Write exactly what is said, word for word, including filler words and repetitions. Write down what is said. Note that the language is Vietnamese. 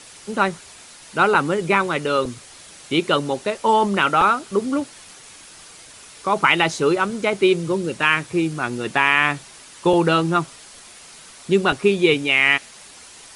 Đúng thôi. Đó là mới ra ngoài đường, chỉ cần một cái ôm nào đó đúng lúc, có phải là sưởi ấm trái tim của người ta khi mà người ta cô đơn không? Nhưng mà khi về nhà